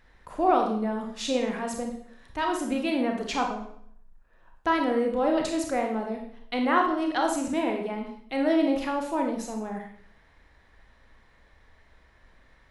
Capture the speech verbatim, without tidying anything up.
Quarreled, you know, she and her husband. That was the beginning of the trouble. Finally, the boy went to his grandmother, and now believe Elsie's married again, and living in California somewhere.